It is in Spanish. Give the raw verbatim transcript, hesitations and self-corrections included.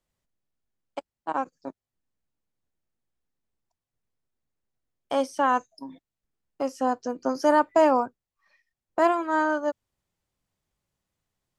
Exacto, exacto, exacto. Entonces era peor. Pero nada,